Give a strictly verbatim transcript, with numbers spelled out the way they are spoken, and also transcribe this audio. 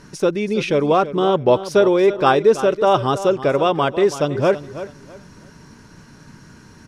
સદીની શરૂઆતમાં બોક્સરોએ કાયદેસરતા હાંસલ કરવા માટે સંઘર્ષ